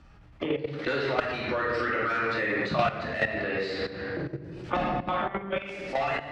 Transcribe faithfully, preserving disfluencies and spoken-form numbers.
It looks like he broke through the mountain. Time to end this. Fine.